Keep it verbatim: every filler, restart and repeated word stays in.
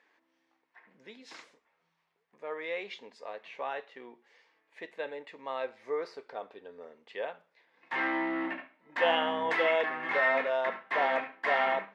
these variations, I try to fit them into my verse accompaniment, yeah? Da, da, da, da, da, da.